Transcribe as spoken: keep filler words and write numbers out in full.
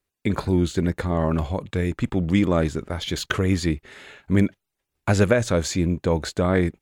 enclosed in a car on a hot day, people realise that that's just crazy. I mean, as a vet, I've seen dogs die